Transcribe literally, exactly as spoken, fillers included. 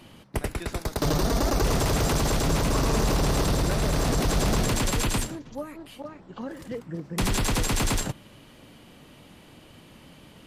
Thank you so much. Excellent work.